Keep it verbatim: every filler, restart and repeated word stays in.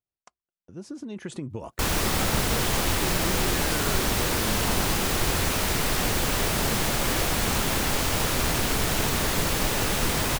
this is an interesting book.